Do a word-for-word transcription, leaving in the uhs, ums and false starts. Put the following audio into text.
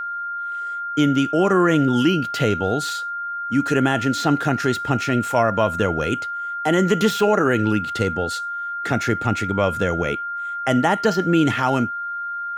In the ordering league tables, you could imagine some countries punching far above their weight, and in the disordering league tables, country punching above their weight. And that doesn't mean how important